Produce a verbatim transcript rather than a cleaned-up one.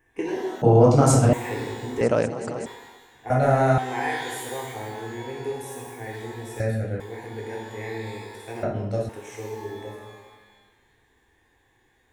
كده ووطلع سفرية حلوة. انت ايه رأيك؟ انا معاك الصراحة، يعني اليومين دول الصراحة عايزين نسافر. الواحد بجد يعني اتخنق من ضغط الشغل وضغط